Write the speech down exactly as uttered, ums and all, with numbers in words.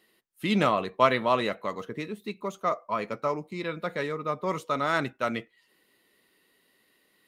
finaali pari valjakkoa, koska tietysti koska aikataulukiireiden takia joudutaan torstaina äänittämään, niin